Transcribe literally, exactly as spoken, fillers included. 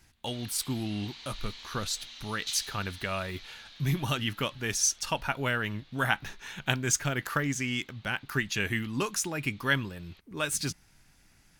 old school upper crust Brit kind of guy. Meanwhile, you've got this top hat wearing rat and this kind of crazy bat creature who looks like a gremlin. Let's just